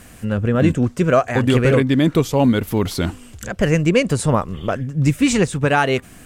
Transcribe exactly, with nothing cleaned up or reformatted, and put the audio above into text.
prima mm. di tutti, però è Oddio, anche per vero... rendimento Sommer forse. Per rendimento, insomma, difficile superare